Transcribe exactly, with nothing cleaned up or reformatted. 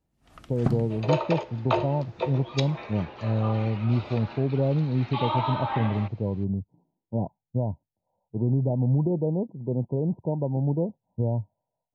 Door Westers, Bulgaar in Rotterdam. Ja. Uh, nu voor een voorbereiding en je zit ook even een afzondering, vertelde je nu. Ja, ja. Ik ben nu bij mijn moeder, ben ik. Ik ben in trainingskamp bij mijn moeder. Ja.